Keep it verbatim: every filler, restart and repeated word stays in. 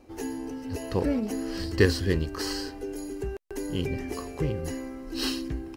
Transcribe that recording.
やっとデスフェニックスいいね、かっこいいよね。